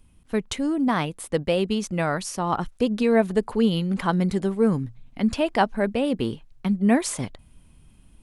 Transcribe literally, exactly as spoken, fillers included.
For two nights the baby's nurse saw a figure of the queen come into the room and take up her baby and nurse it.